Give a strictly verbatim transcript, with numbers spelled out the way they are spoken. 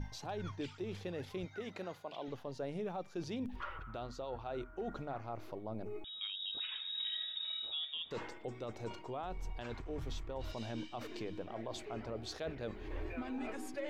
Als hij de tekenen, geen tekenen van Allah van zijn Heer had gezien, dan zou hij ook naar haar verlangen. Opdat het kwaad en het overspel van hem afkeerden. Allah subhanahu wa ta'ala beschermt hem.